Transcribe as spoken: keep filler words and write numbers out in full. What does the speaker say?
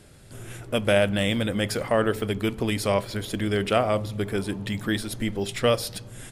a bad name, and it makes it harder for the good police officers to do their jobs because it decreases people's trust